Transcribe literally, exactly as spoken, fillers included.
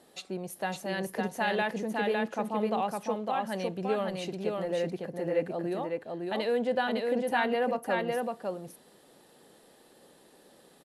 başlayayım istersen. Yani kriterler, çünkü benim kafamda az çok var. Hani biliyorum hani şirket nelere dikkat ederek alıyor. Hani önceden hani kriterlere bakalım. bakalım.